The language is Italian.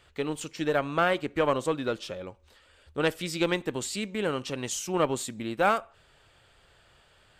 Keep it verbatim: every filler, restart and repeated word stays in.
che non succederà mai che piovano soldi dal cielo. Non è fisicamente possibile, non c'è nessuna possibilità.